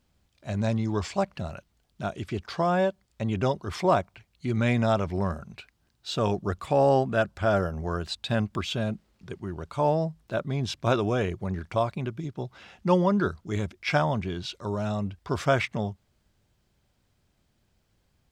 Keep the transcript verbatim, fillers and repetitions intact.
and then you reflect on it. Now, if you try it and you don't reflect, you may not have learned. So recall that pattern where it's ten percent that we recall. That means, by the way, when you're talking to people, no wonder we have challenges around professional